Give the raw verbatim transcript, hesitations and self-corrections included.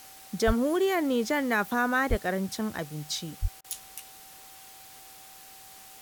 Jamhuriyar Nijar na fama da ƙarancin abinci.